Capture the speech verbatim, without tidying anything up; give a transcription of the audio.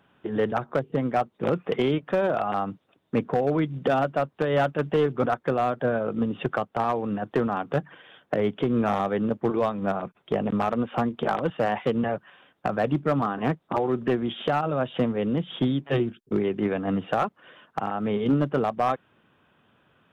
ලෙඩක් වශයෙන් ගත්තොත් ඒක මේ කොවිඩ් තත්ත්වය යටතේ ගොඩක් වෙලාවට මිනිස්සු කතා වුනේ නැති වුණාට ඒකෙන් වෙන්න පුළුවන් කියන්නේ මරණ සංඛ්‍යාව සෑහෙන වැඩි ප්‍රමාණයක් අවුරුද්දේ විශාල වශයෙන් වෙන්නේ ශීත ඍතුවේදී වෙන නිසා මේ එන්නත ලබා